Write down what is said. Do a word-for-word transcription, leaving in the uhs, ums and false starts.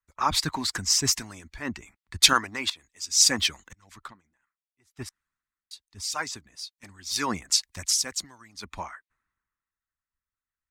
With obstacles consistently impending, determination is essential in overcoming them. It's this decisiveness and resilience that sets Marines apart.